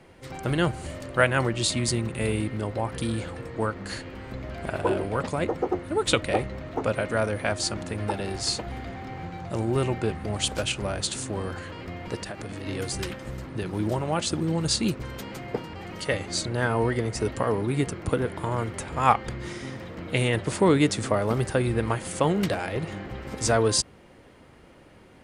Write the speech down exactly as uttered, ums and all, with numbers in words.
let me know. Right now we're just using a Milwaukee work uh, work light. It works okay, but I'd rather have something that is a little bit more specialized for the type of videos that, that we want to watch, that we want to see. Okay, so now we're getting to the part where we get to put it on top. And before we get too far, let me tell you that my phone died as I was